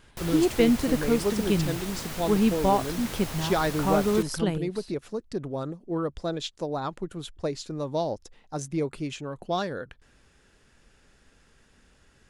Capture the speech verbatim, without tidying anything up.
He had been to the coast of Guinea, where he bought and kidnapped a cargo of slaves. With the afflicted one, or replenished the lamp which was placed in the vault, as the occasion required.